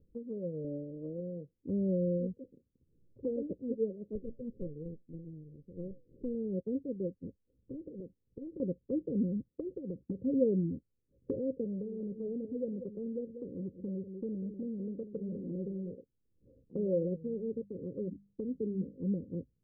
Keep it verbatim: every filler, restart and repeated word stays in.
โอ้โหอืมคือจะไอเดียว่าเขาจะเป็นคนหลักมานานใช่ไหมใช่ตั้งแต่เด็กตั้งแต่แบบตั้งแต่แบบตั้งแต่นะตั้งแต่แบบมัธยมคืออ้อจำได้นะเพราะว่ามัธยมมันจะต้องแยกสายวิชาใช่ไหมไม่งั้นมันก็เป็นหมอไม่ได้เออแล้วพ่ออ้อก็บอกว่าเออต้องเป็นหมอหมอ